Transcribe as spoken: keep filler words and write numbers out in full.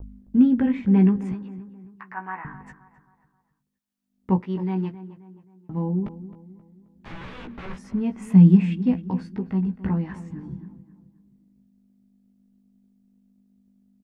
nýbrž nenuceně a kamarádsky. Pokývne někovou, směv se ještě o stupeň projasní.